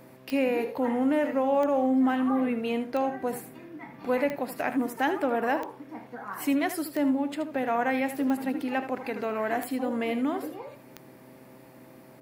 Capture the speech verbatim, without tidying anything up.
que con un error o un mal movimiento pues puede costarnos tanto, ¿verdad? Sí me asusté mucho, pero ahora ya estoy más tranquila porque el dolor ha sido menos.